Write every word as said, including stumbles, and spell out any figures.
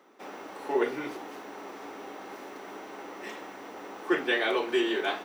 คุณคุณยังอารมณ์ดีอยู่นะ